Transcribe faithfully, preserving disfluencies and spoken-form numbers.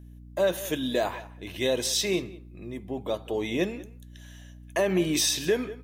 Afellaḥ gar sin n ibugaṭuyen am yislem